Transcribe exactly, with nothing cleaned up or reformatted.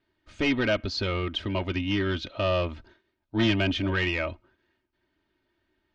favorite episodes from over the years of Reinvention Radio.